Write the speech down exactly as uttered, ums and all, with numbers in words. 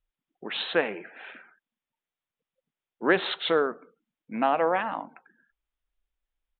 we're safe. Risks are not around.